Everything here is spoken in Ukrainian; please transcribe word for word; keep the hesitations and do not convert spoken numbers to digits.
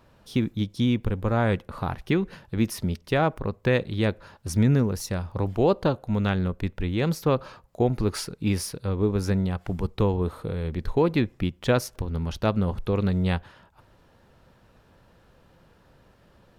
які прибирають Харків від сміття, про те, як змінилася робота комунального підприємства, комплекс із вивезення побутових відходів під час повномасштабного вторгнення